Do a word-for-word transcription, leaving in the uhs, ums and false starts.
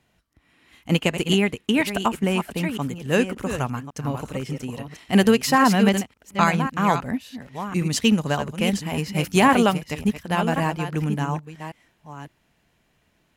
En ik heb de eer de eerste aflevering van dit leuke programma te mogen presenteren. En dat doe ik samen met Arjen Aalbers. U misschien nog wel bekend. Hij is, heeft jarenlang techniek gedaan bij Radio Bloemendaal.